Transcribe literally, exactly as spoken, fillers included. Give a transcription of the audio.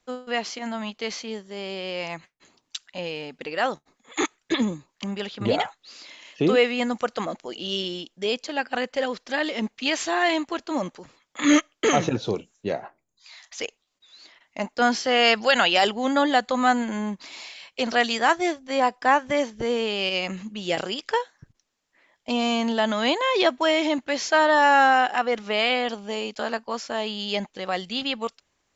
estuve haciendo mi tesis de eh, pregrado en biología marina. Ya, Estuve ¿sí? viviendo en Puerto Montt, po, y de hecho la carretera austral empieza en Puerto Montt, po. Hacia el sur, ya. Sí. Entonces, bueno, y algunos la toman en realidad desde acá, desde Villarrica, en la novena, ya puedes empezar a, a ver verde y toda la cosa, y entre Valdivia y Puerto